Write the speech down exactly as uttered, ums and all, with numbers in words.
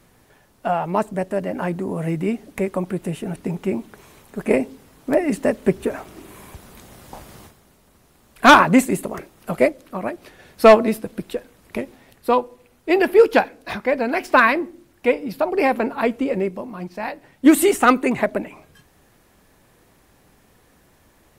uh, much better than I do already, okay, computational thinking. Okay, where is that picture? Ah, this is the one, okay, all right. So this is the picture, okay. So in the future, okay, the next time, okay, if somebody have an I T-enabled mindset, you see something happening.